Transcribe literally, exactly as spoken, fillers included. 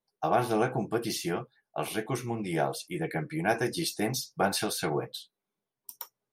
Abans de la competició, els rècords mundials i de campionat existents van ser els següents.